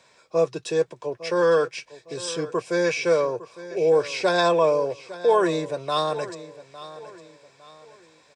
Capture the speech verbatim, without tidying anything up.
of the typical church is superficial or shallow or even non-existent.